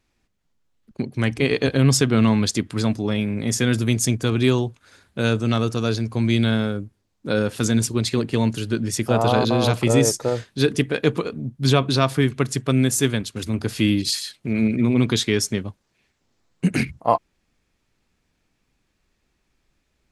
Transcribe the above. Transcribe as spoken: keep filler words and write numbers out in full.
Como como é que é? Eu não sei bem o nome, mas tipo, por exemplo, em, em cenas do vinte e cinco de Abril, ah, do nada toda a gente combina ah, fazer não sei quantos quil- quilómetros de de bicicleta. Já, já, Ah, já ok, fiz isso. ok. Já, tipo, eu já, já fui participando nesses eventos, mas nunca fiz, nu- nunca cheguei a esse nível. Ah,